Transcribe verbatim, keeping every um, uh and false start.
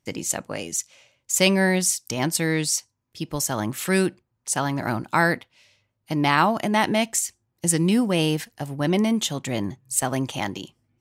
city subways. Singers, dancers, people selling fruit, selling their own art. And now in that mix is a new wave of women and children selling candy.